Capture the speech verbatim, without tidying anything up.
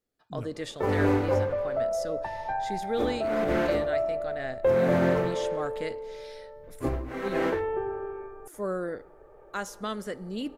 all the additional therapies and appointments. So she's really honed in, I think, on a, a niche market. For, you know, for us moms that need